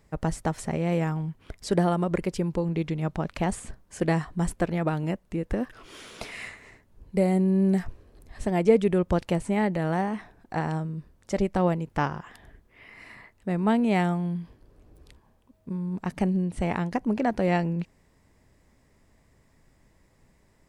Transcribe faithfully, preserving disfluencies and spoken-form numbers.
beberapa staff saya yang sudah lama berkecimpung di dunia podcast, sudah masternya banget gitu. Dan sengaja judul podcastnya adalah um, cerita wanita. Memang yang um, akan saya angkat mungkin atau yang